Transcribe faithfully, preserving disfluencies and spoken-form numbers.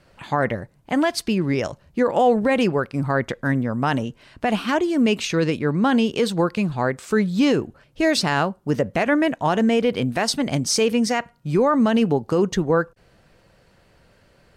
harder. And let's be real, you're already working hard to earn your money, but how do you make sure that your money is working hard for you? Here's how. With a Betterment automated investment and savings app, your money will go to work